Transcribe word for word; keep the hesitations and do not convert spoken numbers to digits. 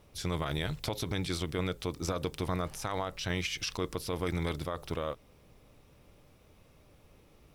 funkcjonowanie. To, co będzie zrobione, to zaadoptowana cała część szkoły podstawowej numer dwa, która